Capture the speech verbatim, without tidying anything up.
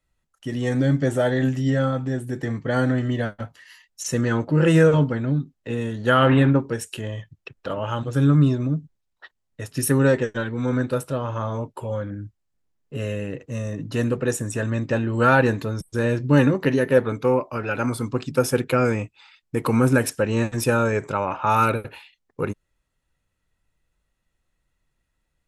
queriendo empezar el día desde temprano y mira, se me ha ocurrido, bueno, eh, ya viendo pues que, que trabajamos en lo mismo, estoy seguro de que en algún momento has trabajado con eh, eh, yendo presencialmente al lugar y entonces, bueno, quería que de pronto habláramos un poquito acerca de, de cómo es la experiencia de trabajar por